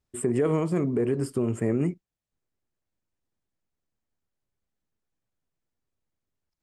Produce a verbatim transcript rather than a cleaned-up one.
في الجافا مثلا بالريدستون، فاهمني؟